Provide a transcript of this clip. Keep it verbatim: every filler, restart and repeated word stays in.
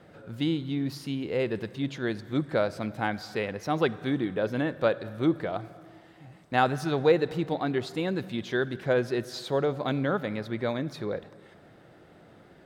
V U C A, that the future is VUCA, sometimes say it. It sounds like voodoo, doesn't it? But VUCA. Now, this is a way that people understand the future because it's sort of unnerving as we go into it.